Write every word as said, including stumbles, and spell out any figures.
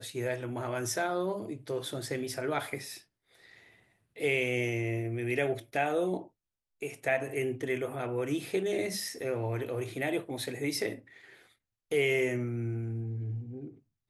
velocidad es lo más avanzado y todos son semisalvajes. Eh, me hubiera gustado estar entre los aborígenes, eh, or- originarios, como se les dice, em,